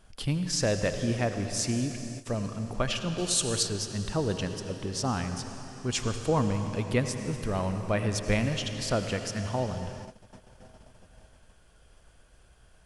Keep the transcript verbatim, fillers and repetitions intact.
King said that he had received from unquestionable sources intelligence of designs which were forming against the throne by his banished subjects in Holland.